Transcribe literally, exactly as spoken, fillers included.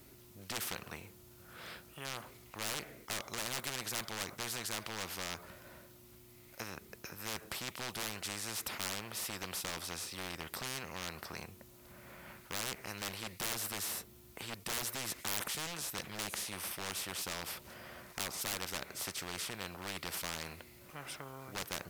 differently. Yeah. Right? Uh, I'll give an example. Like, there's an example of uh, the people during Jesus' time see themselves as you're either clean or unclean. Right? And then he does this, he does these actions that makes you force yourself outside of that situation and redefine Absolutely. What that